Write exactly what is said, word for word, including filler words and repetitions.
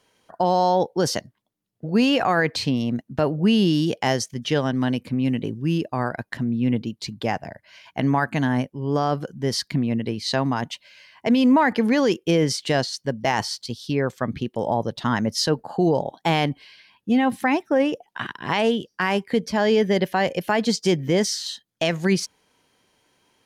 all, listen, we are a team, but we as the Jill on Money community, we are a community together. And Mark and I love this community so much. I mean, Mark, it really is just the best to hear from people all the time. It's so cool. And, you know, frankly, I I could tell you that if I if I just did this every